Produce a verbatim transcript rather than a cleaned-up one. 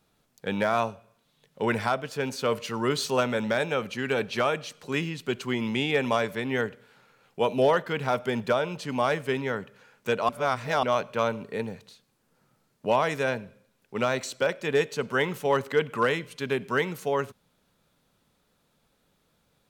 And now, O inhabitants of Jerusalem and men of Judah, judge, please, between me and my vineyard. What more could have been done to my vineyard that I have not done in it? Why then, when I expected it to bring forth good grapes, did it bring forth